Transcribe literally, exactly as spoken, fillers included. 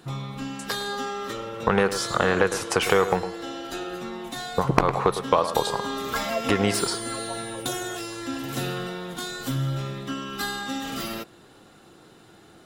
Und jetzt eine letzte Zerstörung. Noch ein paar kurze Bars raushauen. Genieß es.